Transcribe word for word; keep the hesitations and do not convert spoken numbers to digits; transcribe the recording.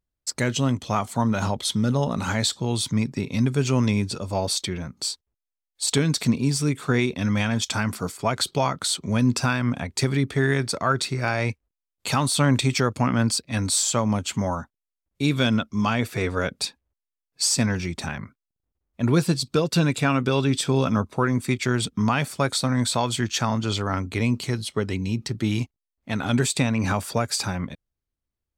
scheduling platform that helps middle and high schools meet the individual needs of all students. Students can easily create and manage time for flex blocks, win time, activity periods, R T I, counselor and teacher appointments, and so much more. Even my favorite, Synergy Time. And with its built-in accountability tool and reporting features, MyFlexLearning solves your challenges around getting kids where they need to be and understanding how flex time